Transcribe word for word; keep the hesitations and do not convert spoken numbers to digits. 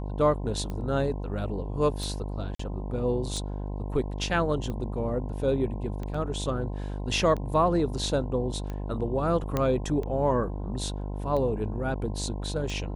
The darkness of the night, the rattle of hoofs, the clash of the bells, the quick challenge of the guard, the failure to give the countersign, the sharp volley of the sentinels, and the wild cry to arms followed in rapid succession.